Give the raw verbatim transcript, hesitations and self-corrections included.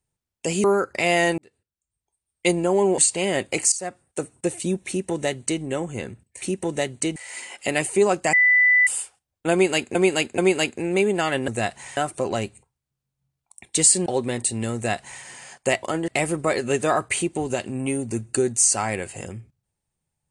that he and and no one will understand except the the few people that did know him, people that did, and I feel like that. I mean, like, I mean, like, I mean, like, maybe not enough that enough, but like, just an old man to know that that under everybody, like, there are people that knew the good side of him.